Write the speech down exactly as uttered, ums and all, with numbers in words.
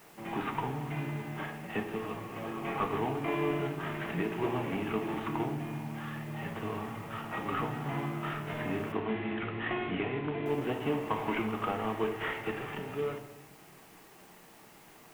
Куском этого огромного светлого мира, куском этого огромного светлого мира. Я иду вот затем, похожим на корабль, это фрегат.